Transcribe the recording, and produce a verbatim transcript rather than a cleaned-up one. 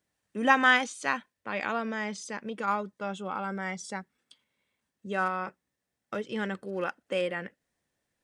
ylämäessä tai alamäessä, mikä auttaa sua alamäessä. Ja olisi ihana kuulla teidän